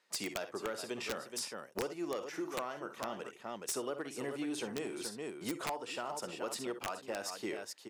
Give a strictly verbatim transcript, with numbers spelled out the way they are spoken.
To you by Progressive Insurance. Whether you love true crime or comedy, celebrity interviews or news, you call the shots on what's in your podcast queue.